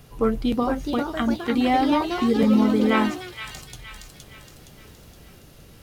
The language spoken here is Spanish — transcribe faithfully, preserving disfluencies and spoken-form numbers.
deportivo fue ampliado y remodelado.